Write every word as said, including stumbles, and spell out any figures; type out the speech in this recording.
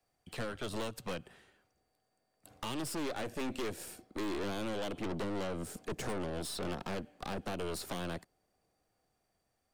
characters looked, but honestly, I think if, you know, I know a lot of people don't love Eternals, and I, I thought it was fine. I